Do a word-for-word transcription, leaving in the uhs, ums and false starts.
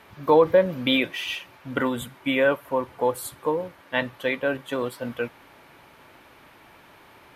Gordon Biersch brews beer for Costco and Trader Joe's under